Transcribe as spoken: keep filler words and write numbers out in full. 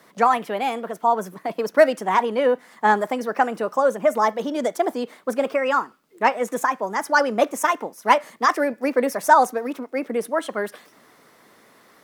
drawing to an end, because Paul was he was privy to that. He knew um, that things were coming to a close in his life, but he knew that Timothy was going to carry on, right, as disciple. And that's why we make disciples, right? Not to re- reproduce ourselves, but re- reproduce worshipers.